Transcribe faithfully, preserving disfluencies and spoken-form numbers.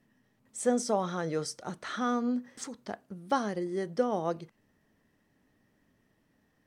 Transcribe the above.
Sen sa han just att han fotar varje dag.